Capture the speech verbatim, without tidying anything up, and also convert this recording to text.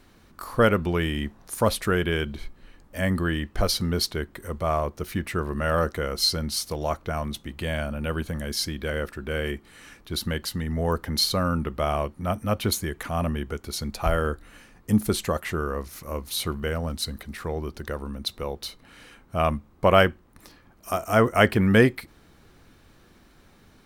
incredibly frustrated, angry, pessimistic about the future of America since the lockdowns began, and everything I see day after day just makes me more concerned about not, not just the economy, but this entire infrastructure of, of surveillance and control that the government's built. Um, but I, I, I can make